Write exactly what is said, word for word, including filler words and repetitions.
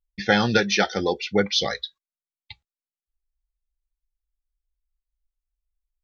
found at Jakalup's website.